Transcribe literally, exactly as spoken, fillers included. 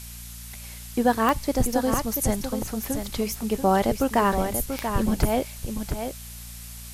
Überragt wird das Überragt Tourismuszentrum vom fünfthöchsten Gebäude Bulgariens, im Hotel, im Hotel